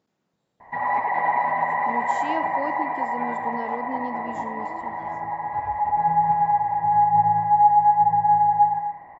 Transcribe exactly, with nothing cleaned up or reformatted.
включи охотники за международной недвижимостью.